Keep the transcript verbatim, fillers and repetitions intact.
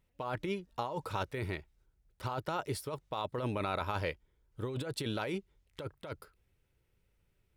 Party آؤ کھاتے ہیں، تھاتا اس وقت پاپڑم بنا رہا ہے، روجا چلائی، ٹک ٹک!